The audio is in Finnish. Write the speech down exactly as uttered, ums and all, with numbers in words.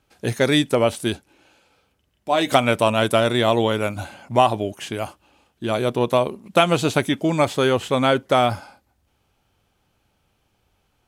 ehkä riittävästi paikanneta näitä eri alueiden vahvuuksia. Ja, ja tuota, tämmöisessäkin kunnassa, jossa näyttää